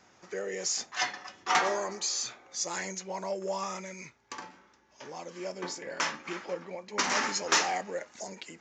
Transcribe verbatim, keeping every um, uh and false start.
various forums, Science one oh one, and a lot of the others there. People are going doing all these elaborate, funky